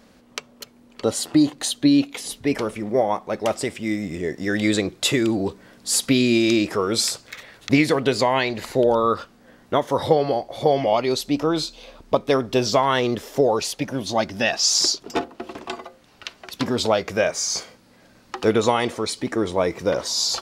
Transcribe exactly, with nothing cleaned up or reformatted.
the speak, speak speaker if you want. Like, let's say if you, you're using two speakers. These are designed for, not for home, home audio speakers, but they're designed for speakers like this. Speakers like this. They're designed for speakers like this.